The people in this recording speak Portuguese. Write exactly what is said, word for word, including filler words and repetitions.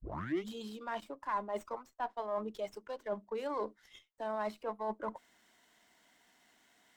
de, de machucar. Mas como você tá falando que é super tranquilo, então eu acho que eu vou procurar